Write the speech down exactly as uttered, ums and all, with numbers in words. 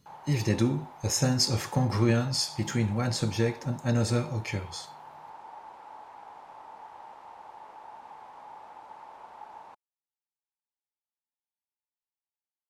If they do, a sense of congruence between one subject and another occurs.